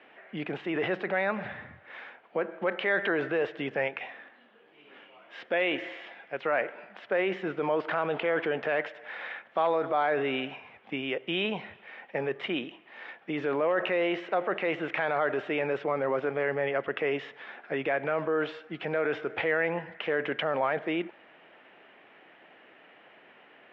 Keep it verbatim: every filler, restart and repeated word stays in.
You can see the histogram. What, what character is this, do you think? Space. That's right. Space is the most common character in text, followed by the, the E and the T. These are lowercase. Uppercase is kind of hard to see in this one. There wasn't very many uppercase. Uh, you got numbers. You can notice the pairing character turn line feed.